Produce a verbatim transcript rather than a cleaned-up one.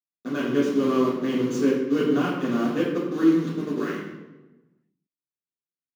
And then this is another thing that said, good not, and I hit the breeze for the rain.